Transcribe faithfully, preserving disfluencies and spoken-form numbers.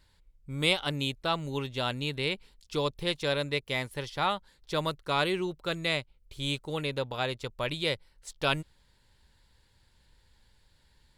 में अनीता मूरजानी दे चौथे चरण दे कैंसर शा चमत्कारी रूप कन्नै ठीक होने दे बारे च पढ़ियै सटन्न ।